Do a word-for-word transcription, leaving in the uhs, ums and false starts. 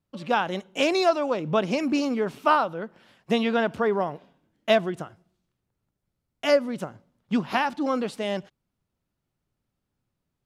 God in any other way but him being your Father, then you're going to pray wrong every time. Every time. You have to understand